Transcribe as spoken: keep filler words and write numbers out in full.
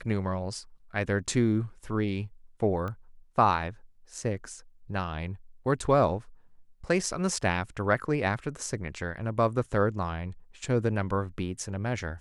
numerals, either two, three, four, five, six, nine, or twelve, placed on the staff directly after the signature and above the third line show the number of beats in a measure.